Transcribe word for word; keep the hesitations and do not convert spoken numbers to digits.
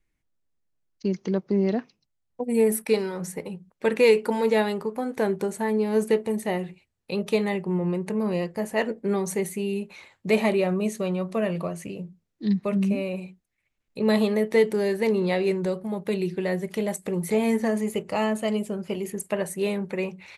si él te lo pidiera. Uy, es que no sé, porque como ya vengo con tantos años de pensar en que en algún momento me voy a casar, no sé si dejaría mi sueño por algo así, Ujú. porque imagínate tú desde niña viendo como películas de que las princesas y se casan y son felices para siempre.